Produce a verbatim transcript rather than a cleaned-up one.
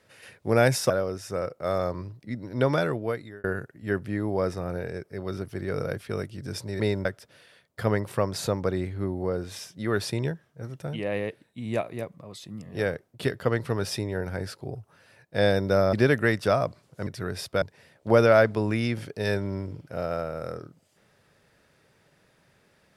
when I saw it, I was, uh, um, no matter what your your view was on it, it, it was a video that I feel like you just needed. I mean, coming from somebody who was, you were a senior at the time? Yeah, yeah, yeah, yeah I was senior. Yeah. yeah, coming from a senior in high school. And uh, you did a great job, I mean, to respect. Whether I believe in... Uh,